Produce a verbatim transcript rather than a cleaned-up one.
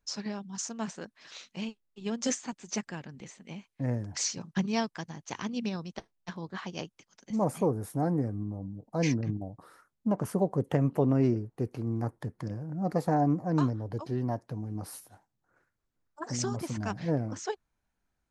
それはますます、え、よんじゅっさつ弱あるんですね。ええ。どうしよう。間に合うかな。じゃあ、アニメを見た方が早いってことでまあすね。そうですね。アニメも、アニメも、なんかすごくテンポのいい出来になってて、私はアニあ、メの出お来いいなって思います。あ、思いますね。そうですか。ええ。そう